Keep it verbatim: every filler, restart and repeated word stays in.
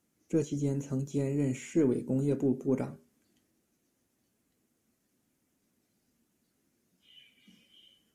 这期间曾兼任市委工业部部长。